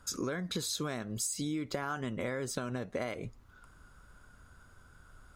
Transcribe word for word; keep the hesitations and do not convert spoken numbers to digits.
Learn to swim. See you down in Arizona Bay.